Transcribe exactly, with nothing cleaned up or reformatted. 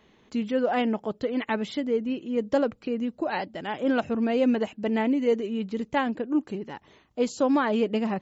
natiijadu ay noqoto in cabashadeedii iyo dalabkeedii ku aadanaa in la xurmeeyo madax bannaanideeda iyo jiritaanka dhulkeeda ay Soomaaliya dhagaha